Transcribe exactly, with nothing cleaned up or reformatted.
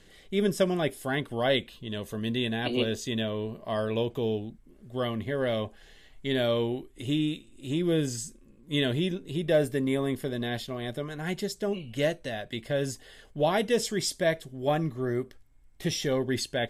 even someone like Frank Reich, you know, from Indianapolis, mm-hmm. you know, our local grown hero, you know, he he was, you know, he he does the kneeling for the national anthem, and I just don't get that, because why disrespect one group to show respect